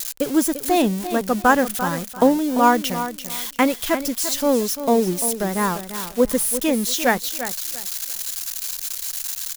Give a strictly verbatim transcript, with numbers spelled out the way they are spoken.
It was a thing like a butterfly, only larger, and it kept its toes always spread out, with the skin stretched.